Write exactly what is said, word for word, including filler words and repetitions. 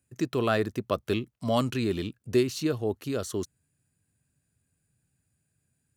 ആയിരത്തി തൊള്ളായിരത്തി പത്തിൽ മോൺട്രിയലിൽ ദേശീയ ഹോക്കി അസോസിയേഷൻ